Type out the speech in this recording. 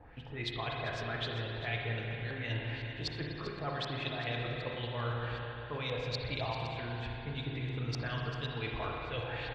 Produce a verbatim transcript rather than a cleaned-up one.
For today's podcast, I'm actually going to tag in at the very end just a quick conversation I had with a couple of our O A S S P officers, and you can do from the sounds of Fenway Park. So